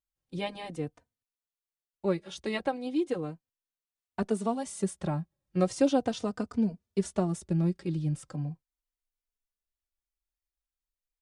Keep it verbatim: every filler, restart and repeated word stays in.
Я не одет. Ой, что я там не видела? Отозвалась сестра, но все же отошла к окну и встала спиной к Ильинскому.